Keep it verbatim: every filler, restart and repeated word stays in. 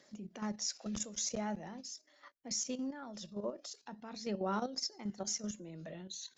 Entitats consorciades assigna els vots a parts iguals entre els seus membres.